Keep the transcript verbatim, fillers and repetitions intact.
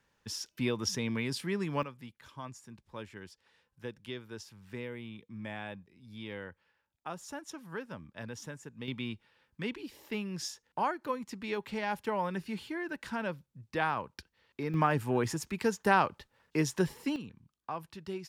feel the same way. It's really one of the constant pleasures that give this very mad year a sense of rhythm and a sense that maybe maybe things are going to be okay after all. And if you hear the kind of doubt in my voice, it's because doubt is the theme of today's